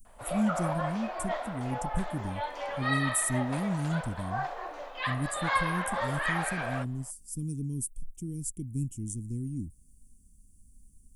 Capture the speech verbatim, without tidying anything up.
Three gentlemen took the road to Picardy, a road so well known to them, and which recalled to Athos and Aramis some of the most picturesque adventures of their youth.